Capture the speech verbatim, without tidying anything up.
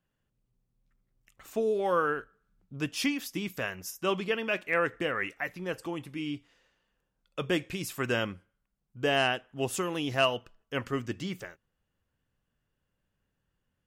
For the Chiefs defense, they'll be getting back Eric Berry. I think that's going to be a big piece for them that will certainly help improve the defense.